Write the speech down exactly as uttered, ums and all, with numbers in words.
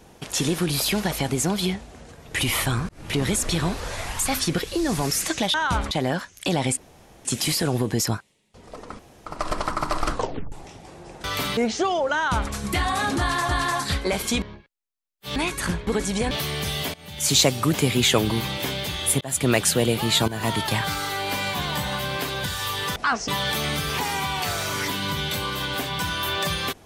L'évolution va faire des envieux. Plus fin, plus respirant, sa fibre innovante stocke la ah. chaleur et la restitue selon vos besoins. C'est chaud là. Damar, la fibre maître produit bien. Si chaque goutte est riche en goût, c'est parce que Maxwell est riche en arabica. Ah,